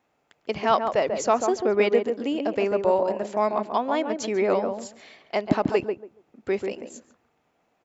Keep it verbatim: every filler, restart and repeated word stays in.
It helped that resources were readily available in the form of online materials and public briefings.